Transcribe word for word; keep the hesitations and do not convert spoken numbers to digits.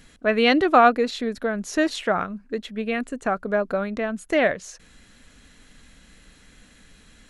By the end of August, she was grown so strong that she began to talk about going downstairs.